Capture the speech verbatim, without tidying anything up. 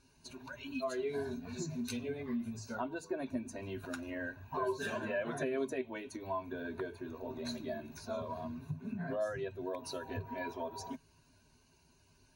Are you just continuing, or are you going to start? I'm just going to continue from here. Yeah, it would take it would take way too long to go through the whole game again. So um, we're already at the World Circuit. May as well just keep.